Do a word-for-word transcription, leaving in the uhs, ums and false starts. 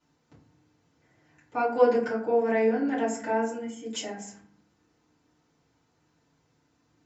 погода какого района рассказана сейчас